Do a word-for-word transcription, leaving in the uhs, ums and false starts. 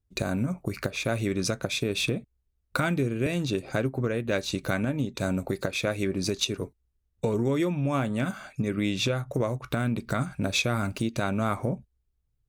itaano kuhika shaaha ibiri z'akasheshe kandi rirenje harikuburaho edakiika ana n'itaano kuhika shaaha ibiri z'ekiro. Orwoyo omu mwanya nirwija kubaho kutandika na shaaha nk'itaano aho